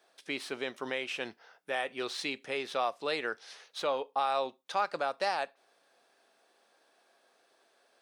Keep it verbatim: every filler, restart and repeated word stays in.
piece of information that you'll see pays off later. So I'll talk about that.